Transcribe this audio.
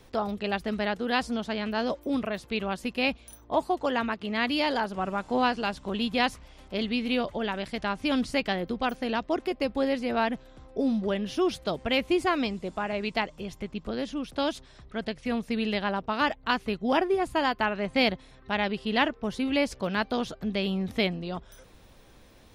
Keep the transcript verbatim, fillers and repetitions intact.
aunque las temperaturas nos hayan dado un respiro. Así que ojo con la maquinaria, las barbacoas, las colillas, el vidrio o la vegetación seca de tu parcela, porque te puedes llevar un buen susto. Precisamente para evitar este tipo de sustos, Protección Civil de Galapagar hace guardias al atardecer para vigilar posibles conatos de incendio.